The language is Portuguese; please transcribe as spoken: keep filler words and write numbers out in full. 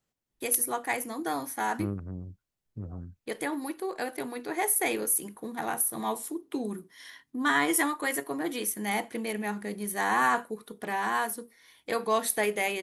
que esses locais não dão, sabe? Uhum. Uhum. Eu tenho muito, eu tenho muito receio, assim, com relação ao futuro. Mas é uma coisa, como eu disse, né? Primeiro me organizar a curto prazo. Eu gosto da ideia